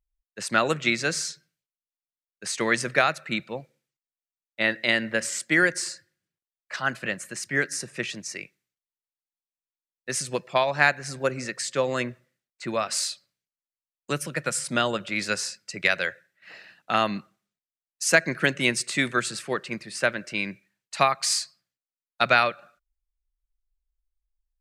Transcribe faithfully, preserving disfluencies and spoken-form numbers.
the smell of Jesus, the stories of God's people, and, and the Spirit's confidence, the Spirit's sufficiency. This is what Paul had. This is what he's extolling to us. Let's look at the smell of Jesus together. Um, Second Corinthians two, verses fourteen through seventeen, talks about